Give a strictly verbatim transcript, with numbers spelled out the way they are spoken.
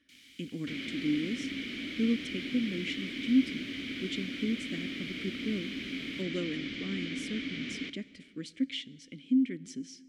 In order to do this, we will take the notion of duty, which includes that of a goodwill, although implying certain subjective restrictions and hindrances.